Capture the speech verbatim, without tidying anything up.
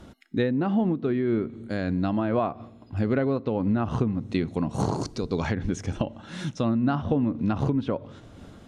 でナホムという、えー、名前はヘブライ語だとナフムっていうこのフーって音が入るんですけど、そのナホムナフム書